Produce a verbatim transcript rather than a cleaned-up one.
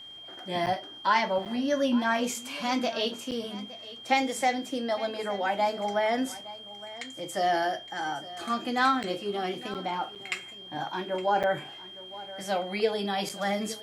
that I have a really nice ten to eighteen, ten to seventeen millimeter wide angle lens. It's a, a Tankina, and if you know anything about uh, underwater, it's a really nice lens.